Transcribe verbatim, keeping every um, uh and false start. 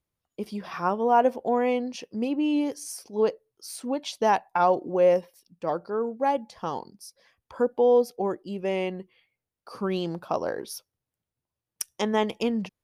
If you have a lot of orange, maybe swi switch that out with darker red tones, purples, or even cream colors. And then in